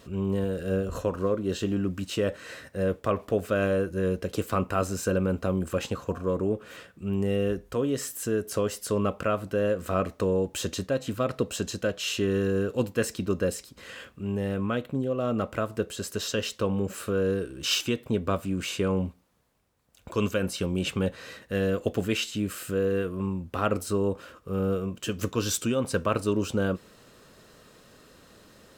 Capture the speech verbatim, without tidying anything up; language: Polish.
horror, jeżeli lubicie pulpowe takie fantasy z elementami właśnie horroru, to jest coś, co naprawdę warto przeczytać i warto przeczytać od deski do deski. Mike Mignola naprawdę przez te sześć tomów świetnie bawił się konwencją. Mieliśmy opowieści w bardzo, czy wykorzystujące bardzo różne